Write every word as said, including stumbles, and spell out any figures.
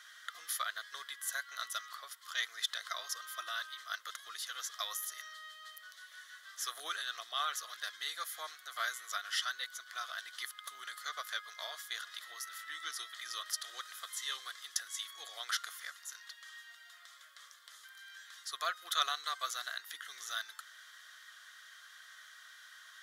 Der Unfall hat nur die Zacken an seinem Kopf prägen sich stärker aus und verleihen ihm ein bedrohlicheres Aussehen. Sowohl in der Normal- als auch in der Megaform weisen seine Scheinexemplare eine giftgrüne Körperfärbung auf, während die großen Flügel sowie die sonst roten Verzierungen intensiv orange gefärbt sind. Sobald Brutalander bei seiner Entwicklung seinen